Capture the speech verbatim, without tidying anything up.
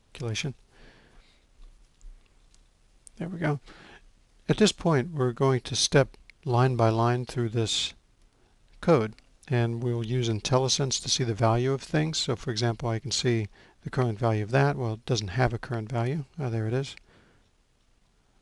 calculation. There we go. At this point, we're going to step line by line through this code, and we'll use IntelliSense to see the value of things. So for example, I can see the current value of that. Well, it doesn't have a current value. Oh, there it is.